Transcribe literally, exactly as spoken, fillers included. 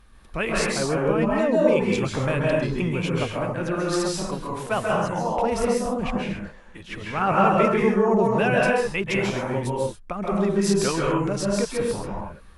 Places. I would by no means recommend to the English government as a receptacle for felons or a place of punishment. It should rather be the reward of merit, nature having most bountifully bestowed her best gifts upon.